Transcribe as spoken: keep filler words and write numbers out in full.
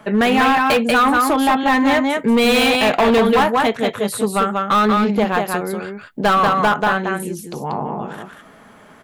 meilleur, meilleur exemple, exemple sur la planète, planète mais, mais euh, on, on le voit très, très, très souvent, très souvent en, en littérature, littérature dans, dans, dans, dans, dans les histoires. histoires.